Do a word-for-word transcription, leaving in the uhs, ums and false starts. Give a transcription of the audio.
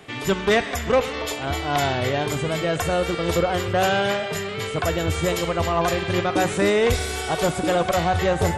Jembet Group uh, uh, yang senantiasa untuk menghibur Anda sepanjang siang kepada malam hari ini. Terima kasih atas segala perhatian